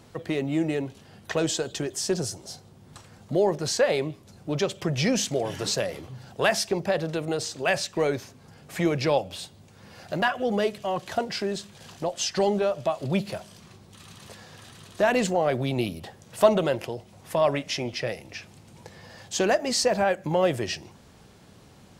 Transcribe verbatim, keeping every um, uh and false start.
European Union closer to its citizens. More of the same will just produce more of the same. Less competitiveness, less growth, fewer jobs. And that will make our countries not stronger but weaker. That is why we need fundamental, far-reaching change. So let me set out my vision.